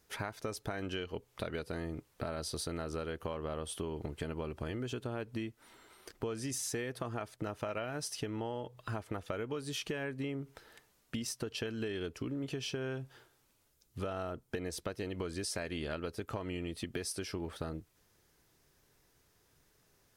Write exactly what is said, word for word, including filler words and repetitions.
هفت از پنج خب طبیعتا این بر اساس نظر کاربراست و ممکنه بالا پایین بشه تا حدی. بازی سه تا هفت نفره است که ما هفت نفره بازیش کردیم، بیست تا چهل دقیقه طول میکشه و به نسبت یعنی بازی سریع. البته کامیونیتی بستشو گفتن